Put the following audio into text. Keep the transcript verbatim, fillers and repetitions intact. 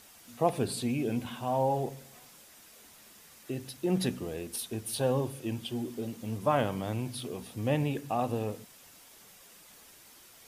prophecy and how it integrates itself into an environment of many other